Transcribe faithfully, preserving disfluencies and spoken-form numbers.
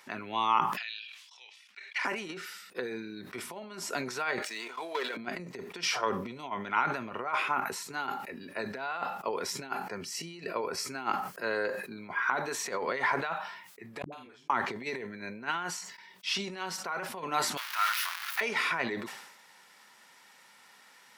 أنواع الخوف. بالتعريف البرفورمانس انكزايتي هو لما أنت بتشعر بنوع من عدم الراحة أثناء الأداء أو أثناء تمثيل أو أثناء المحادثة أو أي حدا قدام مجموعة كبيرة من الناس، شي ناس تعرفها وناس ما بتعرفها. أي حالة